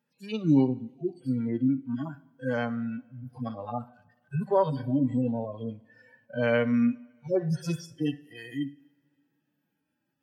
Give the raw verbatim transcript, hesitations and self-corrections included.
één woorden ook niet meedoen, maar um, doe maar later. Dus ik was er gewoon helemaal alleen. Um, maar dus, ik, ik